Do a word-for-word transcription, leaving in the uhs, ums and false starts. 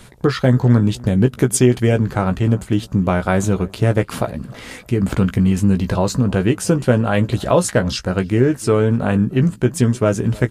Beschränkungen nicht mehr mitgezählt werden, Quarantänepflichten bei Reiserückkehr wegfallen. Geimpfte und Genesene, die draußen unterwegs sind, wenn eigentlich Ausgangssperre gilt, sollen einen Impf- bzw. Infektionstest